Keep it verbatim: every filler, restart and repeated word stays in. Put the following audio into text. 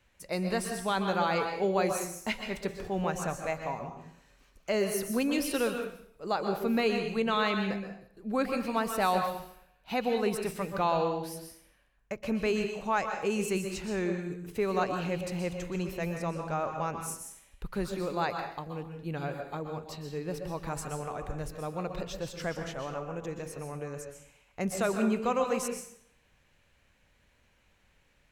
and this is one that I always have to pull myself back on, is when you sort of, like, well, for me, when I'm working for myself, have all these different goals, it can be quite easy to feel like you have to have twenty things on the go at once, because you're like, I want to, you know, I want to do this podcast and I want to open this, but I want to pitch this travel show and I want to do this and I want to do this. And so when you've got all these